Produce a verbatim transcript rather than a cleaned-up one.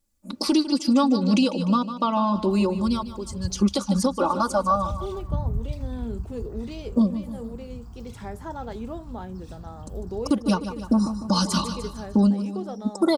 그리고 중요한 건 우리 엄마 아빠랑 너희 어머니 아버지는 절대 간섭을 안 하잖아. 그러니까 우리는 그 우리 어. 우리는 우리끼리 잘 살아라 이런 마인드잖아. 어 너희들 그래, 야, 야, 야, 어, 맞아. 우리끼리 잘 살아 너는 이거잖아. 그래,